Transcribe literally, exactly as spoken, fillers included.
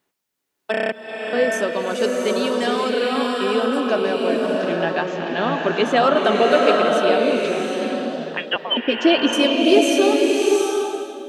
Eso, como yo tenía un ahorro y digo: "Nunca me voy a poder construir una casa", ¿no? Porque ese ahorro tampoco es que crecía mucho. Dije: "Che, ¿y si empiezo?".